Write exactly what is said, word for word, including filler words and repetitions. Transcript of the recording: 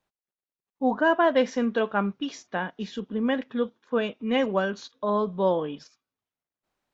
Jugaba de centrocampista y su primer club fue Newell's Old Boys.